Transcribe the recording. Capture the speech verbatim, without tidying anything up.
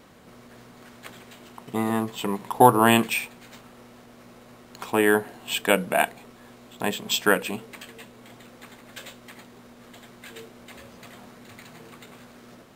and some quarter inch clear scud back. It's nice and stretchy.